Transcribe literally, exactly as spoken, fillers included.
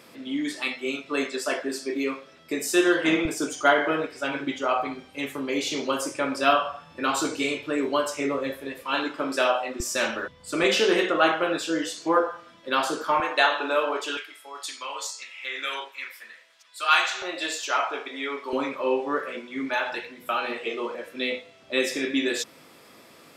news and gameplay just like this video, consider hitting the subscribe button because I'm going to be dropping information once it comes out, and also gameplay once Halo Infinite finally comes out in December. So make sure to hit the like button to show your support, and also comment down below what you're looking forward to most in Halo Infinite. So I G N just dropped a video going over a new map that can be found in Halo Infinite, and it's going to be the